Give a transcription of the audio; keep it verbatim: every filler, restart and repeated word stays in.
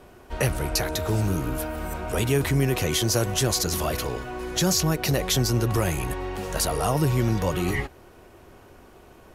every tactical move. Radio communications are just as vital, just like connections in the brain that allow the human body